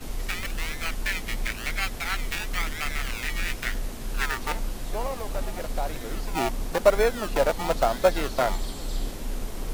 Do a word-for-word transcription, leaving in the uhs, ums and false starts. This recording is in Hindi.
सोलह लोगों की गिरफ्तारी हुई सी ते परवेज मुशर्रफ मसाम का स्थान